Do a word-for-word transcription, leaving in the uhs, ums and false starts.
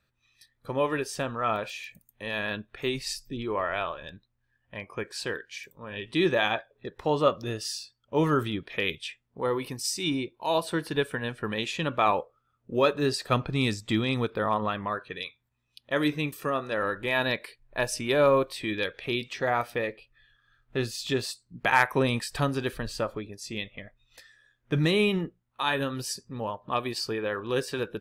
come over to SEMrush and paste the U R L in and click search. When I do that, it pulls up this overview page where we can see all sorts of different information about what this company is doing with their online marketing. Everything from their organic S E O to their paid traffic. There's just backlinks, tons of different stuff we can see in here. The main items, well, obviously they're listed at the